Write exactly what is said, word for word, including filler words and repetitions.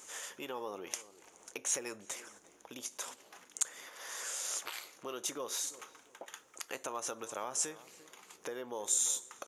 Y nos vamos a dormir. Excelente. Listo. Bueno, chicos, esta va a ser nuestra base. Tenemos